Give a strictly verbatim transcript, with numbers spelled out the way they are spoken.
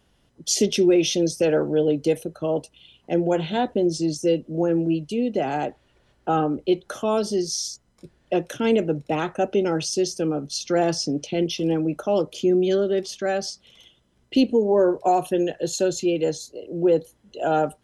situations that are really difficult. And what happens is that when we do that, um, it causes a kind of a backup in our system of stress and tension, and we call it cumulative stress. People were often associated with uh,